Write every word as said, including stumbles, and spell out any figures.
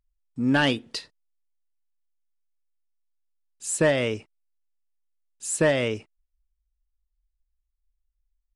night. Say, say.